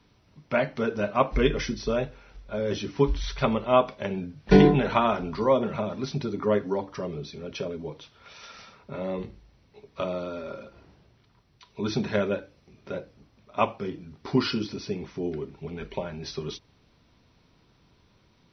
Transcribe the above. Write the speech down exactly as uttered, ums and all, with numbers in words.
back beat, that upbeat, I should say, uh, as your foot's coming up and hitting it hard and driving it hard. Listen to the great rock drummers, you know, Charlie Watts. Um, uh, listen to how that that upbeat pushes the thing forward when they're playing this sort of stuff.